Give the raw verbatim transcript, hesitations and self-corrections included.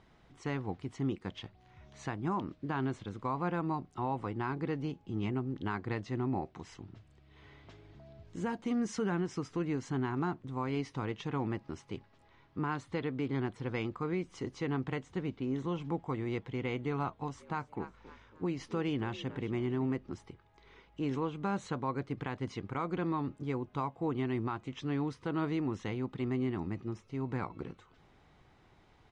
Vukice Mikače. Sa njom danas razgovaramo o ovoj nagradi i njenom nagrađenom opusu. Zatim su danas u studiju sa nama dvoje istoričara umetnosti. Master Biljana Crvenković će nam predstaviti izložbu koju je priredila o staklu u istoriji naše primenjene umetnosti. Izložba sa bogatim pratećim programom je u toku u njenoj matičnoj ustanovi Muzeju primenjene umetnosti u Beogradu.